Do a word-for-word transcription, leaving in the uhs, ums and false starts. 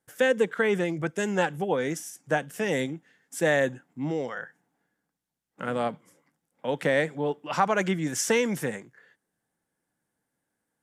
fed the craving, but then that voice, that thing, said more. I thought, okay, well, how about I give you the same thing?